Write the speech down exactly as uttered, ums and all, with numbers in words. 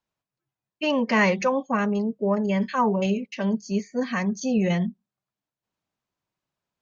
并改中华民国年号为成吉思汗纪元。